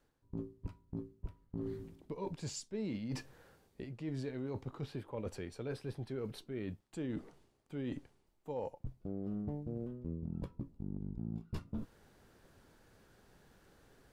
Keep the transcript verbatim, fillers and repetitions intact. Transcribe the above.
But up to speed, it gives it a real percussive quality. So let's listen to it up to speed. Two, three, four.